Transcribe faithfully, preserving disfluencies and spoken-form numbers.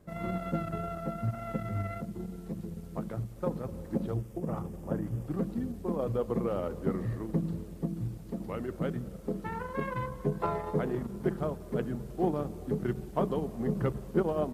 Пока солдат кричал «Ура!», парик другим была добра, держу с вами пари. По ней вздыхал один улан и преподобный капеллан.